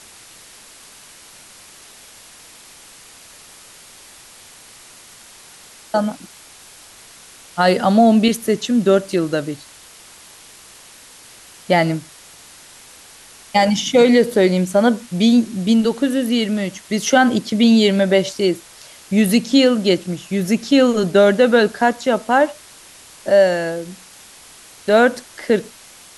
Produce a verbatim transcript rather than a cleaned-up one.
Sana... Ay ama on bir seçim dört yılda bir. Yani yani şöyle söyleyeyim sana bin- 1923 biz şu an iki bin yirmi beşteyiz. yüz iki yıl geçmiş. yüz iki yılı dörde böl kaç yapar? Ee, dört kırk.